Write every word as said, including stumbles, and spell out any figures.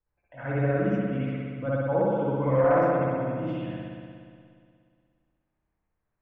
idealistic but also polarizing position.